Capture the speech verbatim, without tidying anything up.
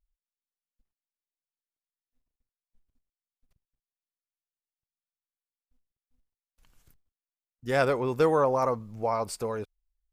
Yeah, there, well, there were a lot of wild stories